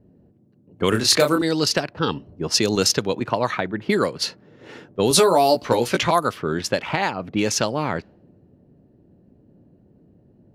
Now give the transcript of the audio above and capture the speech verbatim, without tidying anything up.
Go to discover mirrorless dot com. You'll see a list of what we call our hybrid heroes. Those are all pro photographers that have D S L Rs.